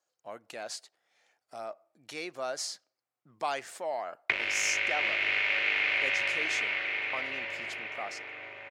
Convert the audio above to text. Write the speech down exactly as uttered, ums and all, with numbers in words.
our guest, uh, gave us by far a stellar education on the impeachment process.